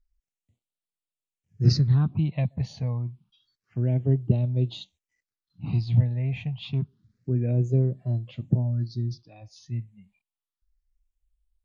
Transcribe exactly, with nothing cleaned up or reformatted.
This unhappy episode forever damaged his relationship with other anthropologists at Sydney.